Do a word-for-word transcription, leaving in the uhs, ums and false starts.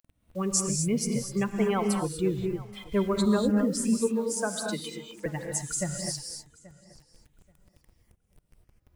Once they missed it, nothing else would do. There was no conceivable substitute for that success.